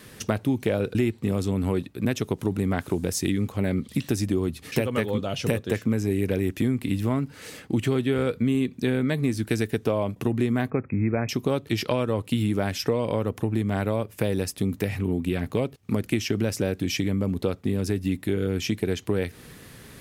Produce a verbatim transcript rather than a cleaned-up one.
Most már túl kell lépni azon, hogy ne csak a problémákról beszéljünk, hanem itt az idő, hogy tettek, tettek mezejére lépjünk, így van. Úgyhogy mi megnézzük ezeket a problémákat, kihívásokat, és arra a kihívásra, arra a problémára fejlesztünk technológiákat. Majd később lesz lehetőségem bemutatni az egyik sikeres projekt